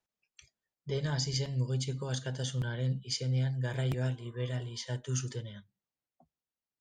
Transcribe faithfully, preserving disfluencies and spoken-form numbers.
Dena hasi zen mugitzeko askatasunaren izenean garraioa liberalizatu zutenean.